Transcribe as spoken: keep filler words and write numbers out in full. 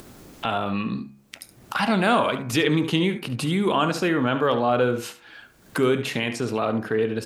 Um, I don't know. I mean, can you, do you honestly remember a lot of good chances Loudoun created